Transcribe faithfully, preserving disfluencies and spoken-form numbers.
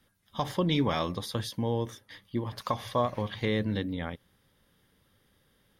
Hoffwn i weld os oes modd i'w atgoffa o'r hen luniau.